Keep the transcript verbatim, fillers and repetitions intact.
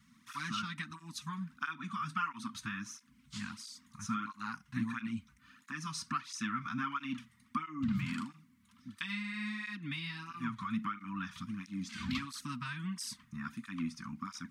Where so, should I get the water from? Uh, we've got those barrels upstairs. Yes, I've so got that. Are you ready? There's our splash serum, and now I need bone meal. Bone meal. I think I've got any bone meal left. I think I used it all. Meals for the bones? Yeah, I think I used it all, but that's okay.